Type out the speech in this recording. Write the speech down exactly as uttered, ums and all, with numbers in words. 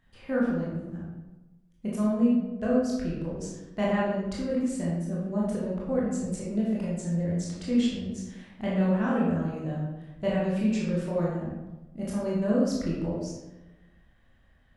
carefully with them. It's only those peoples that have an intuitive sense of what's of importance and significance in their institutions and know how to value them that have a future before them. It's only those peoples